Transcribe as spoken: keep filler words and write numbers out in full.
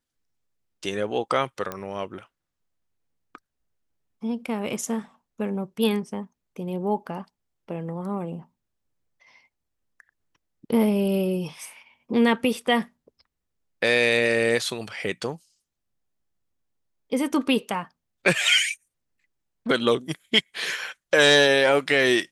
Tiene boca, pero no habla. Tiene cabeza, pero no piensa. Tiene boca, pero no habla. Eh, una pista. Eh, es un objeto. Esa es tu pista. Perdón. Eh, ok.